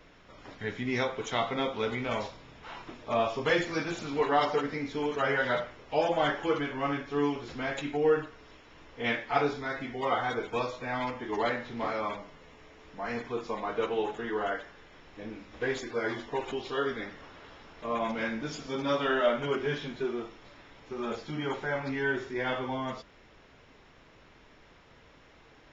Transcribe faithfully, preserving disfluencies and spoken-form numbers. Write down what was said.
And if you need help with chopping up, let me know. Uh, so basically, this is what routes everything to it right here. I got all my equipment running through this Mackie board, and out of this Mackie board, I have it bust down to go right into my um, my inputs on my double oh three rack. And basically, I use Pro Tools for everything. Um, and this is another uh, new addition to the to the studio family here. It's the Avalon.